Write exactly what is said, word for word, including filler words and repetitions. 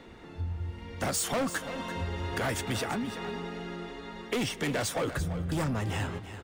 Das Volk greift mich an? Ich bin das Volk. Ja, mein Herr.